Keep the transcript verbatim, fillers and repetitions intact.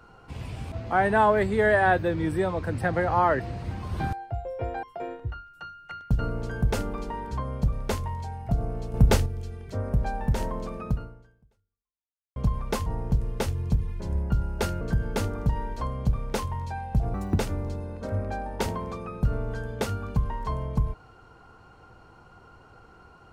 All right, now we're here at the Museum of Contemporary Art.